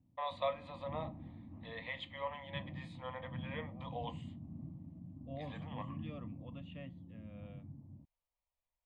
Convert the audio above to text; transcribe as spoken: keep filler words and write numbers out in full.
Sardıysa sana e, H B O'nun yine bir dizisini önerebilirim. The Oz. Oz, İzledin mi? Biliyorum. O da şey... E...